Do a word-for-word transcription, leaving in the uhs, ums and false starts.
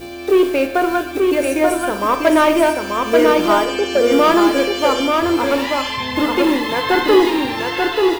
पेपर्वर्क इत्यस्य समापनाय समापनाय निर्माणं कृत्वा निर्माणं कृत्वा त्रुटिं न कर्तुं न कर्तुं